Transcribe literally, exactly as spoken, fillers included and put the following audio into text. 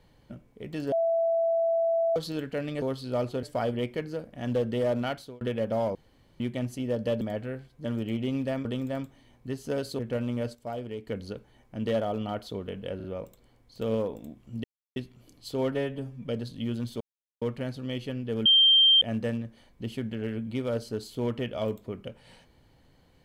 It is source is returning a source is also five records, and uh, they are not sorted at all. You can see that that matter. Then we're reading them, reading them. This is uh, so returning us five records, and they are all not sorted as well. So they sorted by this using sort transformation. They will, and then they should give us a sorted output.